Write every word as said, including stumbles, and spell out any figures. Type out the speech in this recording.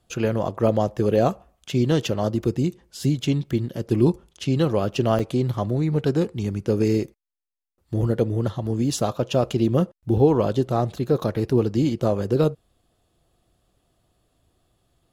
ශ්‍රීලංකානු අග්‍රාමාත්‍යවරයා චීන ජනාධිපති සී ජින්පින් ඇතුළු චීන රාජ්‍ය නායකයින් හමුවීමටද නියමිත වේ. මුහුණට මුහුණ හමු වී සාකච්ඡා කිරීම බොහෝ රාජතාන්ත්‍රික කටයුතුවලදී ඉතා වැදගත්